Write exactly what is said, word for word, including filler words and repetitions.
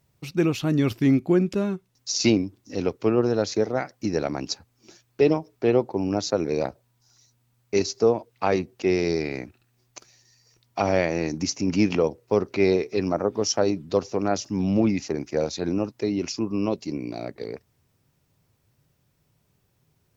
de los años cincuenta? Sí, en los pueblos de la Sierra y de la Mancha, pero, pero con una salvedad. Esto hay que eh, distinguirlo, porque en Marruecos hay dos zonas muy diferenciadas. El norte y el sur no tienen nada que ver.